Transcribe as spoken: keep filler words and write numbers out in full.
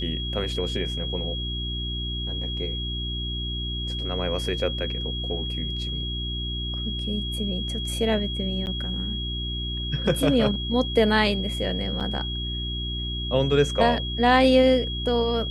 試してほしいですね。この、なんだっけ、ちょっと名前忘れちゃったけど、高級一味。高級一味、ちょっと調べてみようかな。一味を持ってないんですよね、まだ。あ、本当ですか？ラ、ラー油と